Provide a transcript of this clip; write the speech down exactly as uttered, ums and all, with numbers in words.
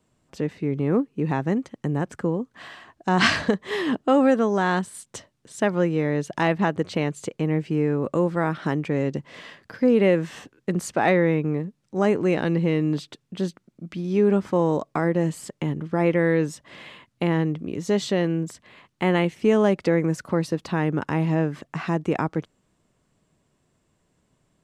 So if you're new, you haven't, and that's cool. Uh, over the last several years, I've had the chance to interview over a hundred creative, inspiring, lightly unhinged, just beautiful artists and writers and musicians. And I feel like during this course of time, I have had the opportunity